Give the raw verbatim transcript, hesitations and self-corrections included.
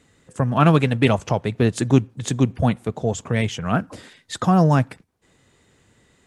from, I know we're getting a bit off topic, but it's a good, it's a good point for course creation, right? It's kind of like